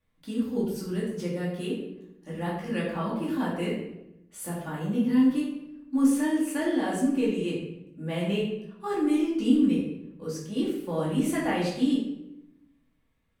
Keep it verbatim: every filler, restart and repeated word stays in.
کی خوبصورت جگہ کے رکھ رکھاؤ کی خاطر صفائی نگران کے مسلسل عزم کے لیے میں نے اور میری ٹیم نے اس کی فوری ستائش کی۔